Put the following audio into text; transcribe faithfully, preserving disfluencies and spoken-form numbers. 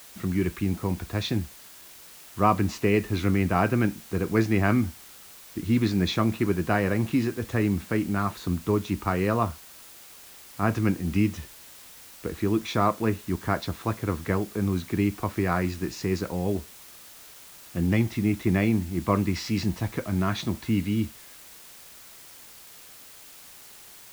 from European competition. Rab instead has remained adamant that it wasn't him, that he was in the shunkie with the dire Inkies at the time fighting off some dodgy paella. Adamant indeed, but if you look sharply you'll catch a flicker of guilt in those grey puffy eyes that says it all. In nineteen eighty-nine he burned his season ticket on national T V.